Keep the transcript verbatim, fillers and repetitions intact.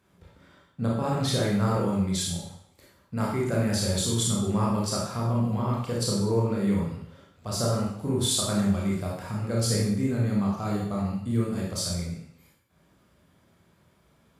na parang siya ay naroon mismo. Nakita niya si Jesus na bumabagsak habang umaakyat sa burol na iyon, pasarang krus sa kanyang balikat hanggang sa hindi na niya makaya pang iyon ay pasangin.